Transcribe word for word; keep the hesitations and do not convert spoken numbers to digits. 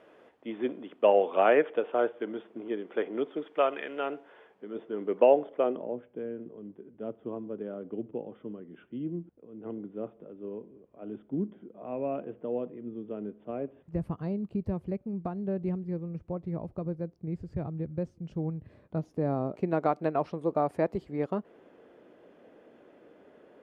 Die sind nicht baureif, das heißt, wir müssten hier den Flächennutzungsplan ändern, wir müssen einen Bebauungsplan aufstellen und dazu haben wir der Gruppe auch schon mal geschrieben und haben gesagt, also alles gut, aber es dauert eben so seine Zeit. Der Verein Kita Fleckenbande, die haben sich ja so eine sportliche Aufgabe gesetzt, nächstes Jahr am besten schon, dass der Kindergarten dann auch schon sogar fertig wäre.